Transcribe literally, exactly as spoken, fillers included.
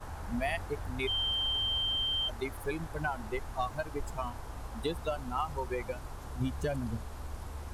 ਮੈਂ ਇੱਕ ਨਿਰਮਾਤਾ ਦੀ ਫਿਲਮ ਬਣਾਉਣ ਦੇ ਆਖਰ ਵਿੱਚ ਹਾਂ, ਜਿਸ ਦਾ ਨਾਂ ਹੋਵੇਗਾ ਨੀਚਾ ਨਗਰ।